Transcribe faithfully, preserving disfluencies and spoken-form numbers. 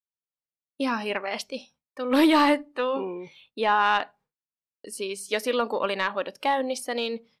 ihan hirveästi tullut jaettua. Mm. Ja siis jo silloin, kun oli nämä hoidot käynnissä, niin